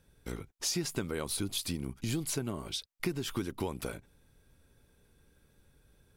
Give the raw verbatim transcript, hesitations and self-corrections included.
Se esse também é o seu destino, junte-se a nós. Cada escolha conta.